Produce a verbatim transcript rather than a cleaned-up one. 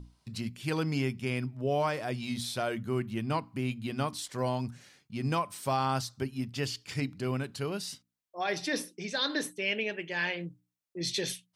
You're killing me again. Why are you so good? You're not big, you're not strong, you're not fast, but you just keep doing it to us. Oh, he's just his understanding of the game is just